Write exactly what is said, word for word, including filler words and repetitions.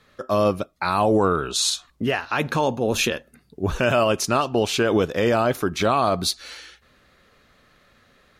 of hours. Yeah, I'd call bullshit. Well, it's not bullshit with A I for jobs.